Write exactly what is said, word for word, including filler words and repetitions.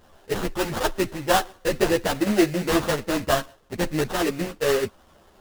Et c'est comme ça que tu as, et tu rétablis l'église dans un certain temps. Et que tu n'es pas l'église, euh,